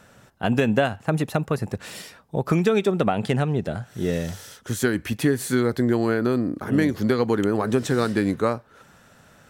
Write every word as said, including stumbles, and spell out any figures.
안 된다. 삼십삼 퍼센트. 어, 긍정이 좀 더 많긴 합니다. 예. 글쎄요. 이 비티에스 같은 경우에는 한 명이 음. 군대 가버리면 완전체가 안 되니까